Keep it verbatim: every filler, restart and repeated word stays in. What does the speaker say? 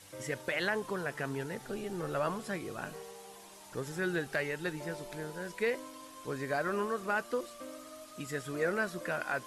y se pelan con la camioneta. Oye, nos la vamos a llevar. Entonces el del taller le dice a su cliente, ¿sabes qué? Pues llegaron unos vatos y se subieron a su, a,